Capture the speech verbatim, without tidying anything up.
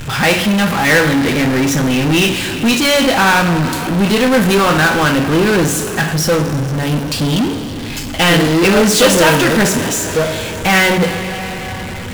Hiking of Ireland again recently. We we did um, we did a review on that one. I believe it was episode nineteen, and it was just after Christmas. Yep. And